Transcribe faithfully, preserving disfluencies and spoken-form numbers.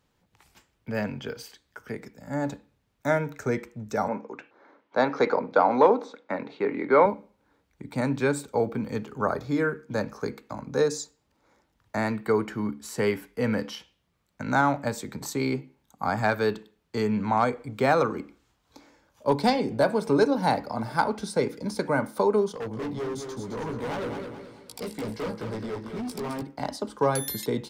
Then just click that and click download. Then click on downloads, and here you go. You can just open it right here, then click on this and go to save image. And now, as you can see, I have it in my gallery. Okay, that was the little hack on how to save Instagram photos or videos to your gallery. If you enjoyed the video, please like and subscribe to stay tuned.